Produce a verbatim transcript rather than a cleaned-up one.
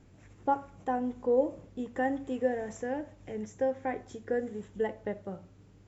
Pak Thong Ko Ikan Tiga Rasa and Stir Fried Chicken with Black Pepper